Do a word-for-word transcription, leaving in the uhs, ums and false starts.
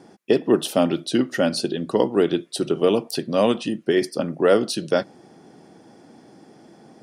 Edwards founded Tube Transit Incorporated to develop technology based on gravity vacuum.